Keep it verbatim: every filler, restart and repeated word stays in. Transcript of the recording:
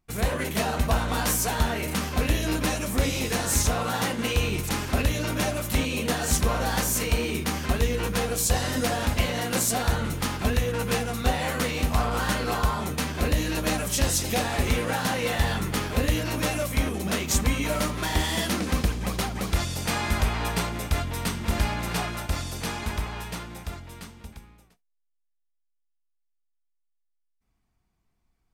America by my side, a little bit of read, that's all I need. A little bit of tea, that's what I see. A little bit of Sandra in the sun, a little bit of Mary all night long. A little bit of Jessica, here I am. A little bit of you makes me your man.